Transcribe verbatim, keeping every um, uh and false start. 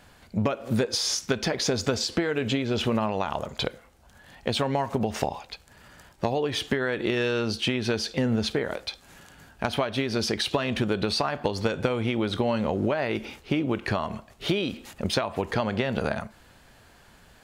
But this, the text says the Spirit of Jesus will not allow them to. It's a remarkable thought. The Holy Spirit is Jesus in the Spirit. That's why Jesus explained to the disciples that though He was going away, He would come. He Himself would come again to them.